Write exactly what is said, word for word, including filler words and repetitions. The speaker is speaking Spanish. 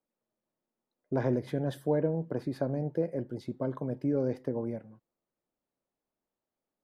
Las elecciones fueron, precisamente, el principal cometido de este gobierno.